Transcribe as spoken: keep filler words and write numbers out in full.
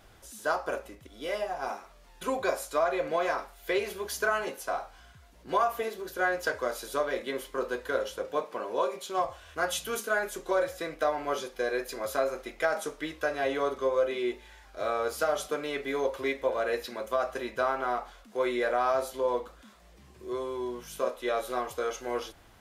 zapratiti. Yeah! Druga stvar je moja Facebook stranica. Moja Facebook stranica koja se zove GamesProDK, što je potpuno logično. Znači tu stranicu koristim, tamo možete recimo saznati kad su pitanja i odgovori, uh, zašto nije bilo klipova recimo dva tri dana, koji je razlog, uh, što ti ja znam što još može.